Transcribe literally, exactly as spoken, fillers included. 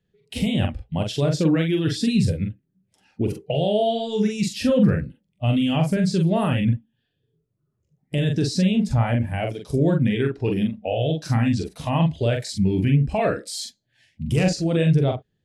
camp, much less a regular season, with all these children on the offensive line, and at the same time have the coordinator put in all kinds of complex moving parts. Guess what ended up